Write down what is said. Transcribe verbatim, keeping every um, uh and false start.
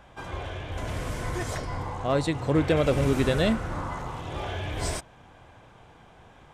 아, 이제 걸을 때마다 공격이 되네?